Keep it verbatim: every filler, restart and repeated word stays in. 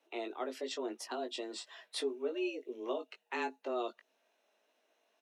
and artificial intelligence to really look at the